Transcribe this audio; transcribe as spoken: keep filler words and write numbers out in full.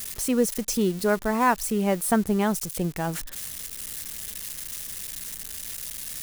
Perhaps he was fatigued, or perhaps he had something else to think of.